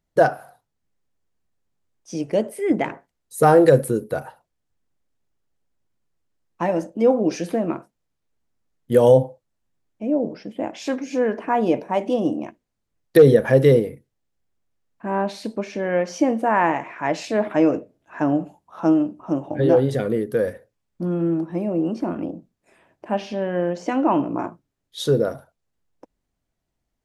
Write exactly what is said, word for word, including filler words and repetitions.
的，几个字的？三个字的，还有有五十岁吗？有，没有五十岁啊？是不是他也拍电影呀？对，也拍电影。他是不是现在还是很有很很很很红的？有影响力，对，嗯，很有影响力。他是香港的吗？是的，